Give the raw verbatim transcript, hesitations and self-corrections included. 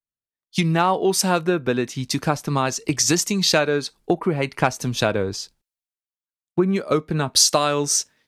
You now also have the ability to customize existing shadows or create custom shadows. When you open up Styles,